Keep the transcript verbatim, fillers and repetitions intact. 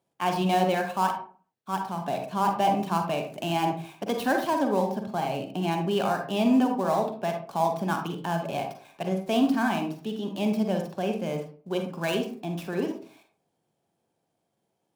As you know, they're hot, hot topics, hot button topics, and but the church has a role to play, and we are in the world, but called to not be of it. But at the same time, speaking into those places with grace and truth